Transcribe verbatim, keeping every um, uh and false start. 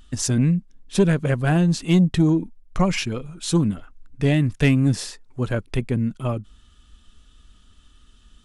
Wilson should have advanced into Prussia sooner, then things would have taken a